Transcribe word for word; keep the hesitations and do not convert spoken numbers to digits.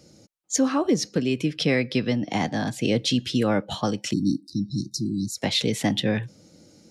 So, how is palliative care given at, uh, say, a G P or a polyclinic compared to a specialist center?